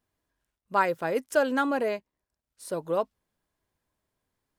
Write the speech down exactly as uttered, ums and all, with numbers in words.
वायफायच चलना मरे, सगळो